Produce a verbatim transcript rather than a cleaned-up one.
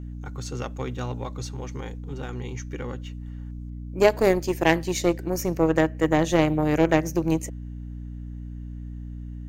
ako sa zapojiť alebo ako sa môžeme vzájomne inšpirovať. Ďakujem ti, František. Musím povedať teda, že aj môj rodák z Dubnice